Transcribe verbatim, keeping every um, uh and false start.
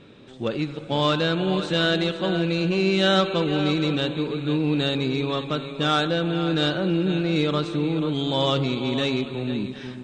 وإذ قال موسى لقومه يا قوم لم تؤذونني وقد تعلمون أني رسول الله إليكم